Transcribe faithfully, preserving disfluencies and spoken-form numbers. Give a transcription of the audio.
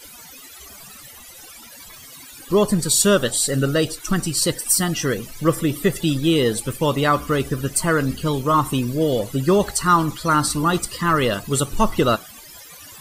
Brought into service in the late twenty-sixth century, roughly fifty years before the outbreak of the Terran-Kilrathi War, the Yorktown-class light carrier was a popular